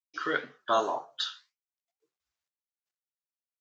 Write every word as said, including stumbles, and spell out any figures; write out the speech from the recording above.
Secret ballot